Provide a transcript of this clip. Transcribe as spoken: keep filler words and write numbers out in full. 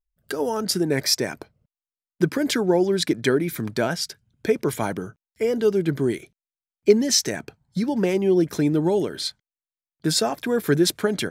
Go on to the next step. The printer rollers get dirty from dust, paper fiber, and other debris. In this step, you will manually clean the rollers. The software for this printer